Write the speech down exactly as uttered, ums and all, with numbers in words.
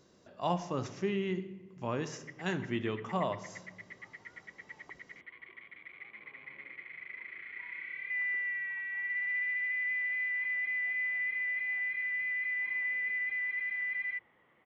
offers free voice and video calls.